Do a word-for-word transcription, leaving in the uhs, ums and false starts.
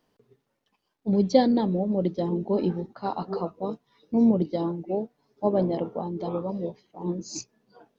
umujyanama w'umuryango Ibuka akaba n'umuryango w'Abanyarwanda baba mu Bufaransa